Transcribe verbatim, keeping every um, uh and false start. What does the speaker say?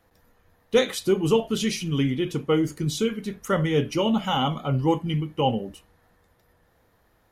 Dexter was opposition leader to both Conservative Premier Jon Ham and Rodney MacDonald.